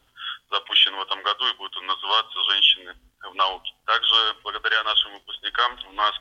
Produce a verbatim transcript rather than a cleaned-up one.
запущен в этом году, и будет он называться «Женщины в науке». Также благодаря нашим выпускникам у нас